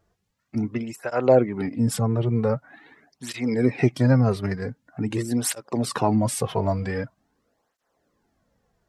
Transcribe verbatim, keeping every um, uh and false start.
Bilgisayarlar gibi insanların da zihinleri hacklenemez miydi? Hani gizlimiz saklımız kalmazsa falan diye.